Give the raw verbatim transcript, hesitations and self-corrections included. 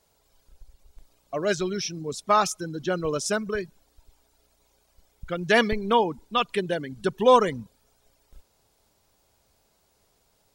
A resolution was passed in the General Assembly condemning, no, not condemning, deploring